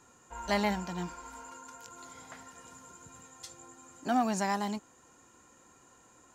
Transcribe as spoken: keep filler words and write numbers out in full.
lalela mntanami noma kwenzakalani